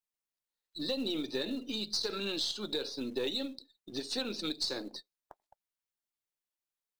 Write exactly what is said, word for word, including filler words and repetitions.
Llan yimdanen i yettamnen s tudert n dayem deffir n tmettant.